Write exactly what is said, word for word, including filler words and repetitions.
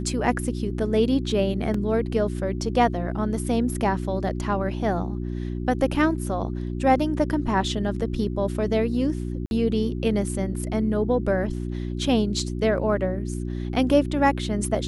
to execute the Lady Jane and Lord Guilford together on the same scaffold at Tower Hill, but the council, dreading the compassion of the people for their youth, beauty, innocence, and noble birth, changed their orders, and gave directions that